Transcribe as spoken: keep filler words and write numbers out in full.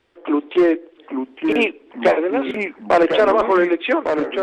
Cloutier, Cloutier, y Cárdenas, y para echar abajo la elección. Para echar